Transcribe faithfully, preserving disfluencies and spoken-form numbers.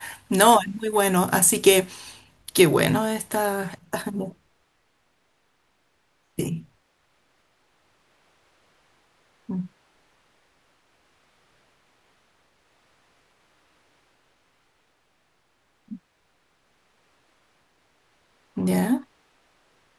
No, es muy bueno, así que qué bueno esta... Sí. Mm. ¿Ya?